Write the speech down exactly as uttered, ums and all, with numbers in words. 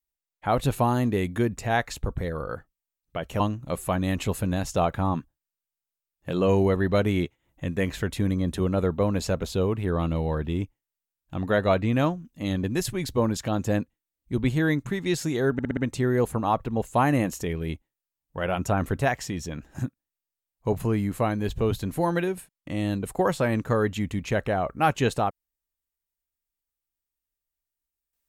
How to Find a Good Tax Preparer by Kelly of financial finesse dot com. Hello, everybody, and thanks for tuning into another bonus episode here on O R D. I'm Greg Audino, and in this week's bonus content, you'll be hearing previously aired material from Optimal Finance Daily, right on time for tax season. Hopefully you find this post informative, and of course I encourage you to check out not just Optimal